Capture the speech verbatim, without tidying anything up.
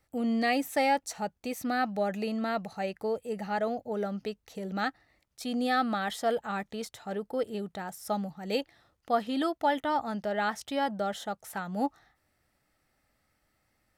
उन्नाइस सय छत्तिसमा बर्लिनमा भएको एघारौँ ओलम्पिक खेलमा चिनियाँ मार्सल आर्टिस्टहरूको एउटा समूहले पहिलोपल्ट अन्तर्राष्ट्रिय दर्शकसामु